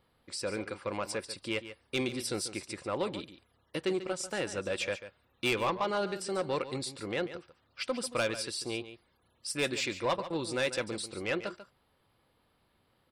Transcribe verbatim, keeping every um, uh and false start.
рынка фармацевтики и медицинских технологий – это непростая задача, и вам понадобится набор инструментов, чтобы справиться с ней. В следующих главах вы узнаете об инструментах,